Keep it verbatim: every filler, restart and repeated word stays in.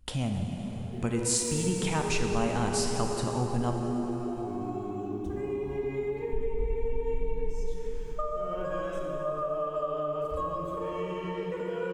cannon, but its speedy capture by us helped to open up